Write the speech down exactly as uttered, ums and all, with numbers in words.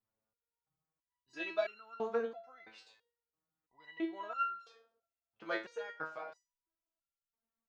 Does anybody know a Levitical priest? We're going to need one of those to make the sacrifice.